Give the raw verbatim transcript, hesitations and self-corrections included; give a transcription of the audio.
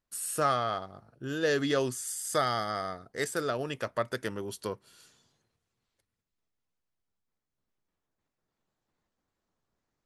Sa, Leviosa. Esa es la única parte que me gustó.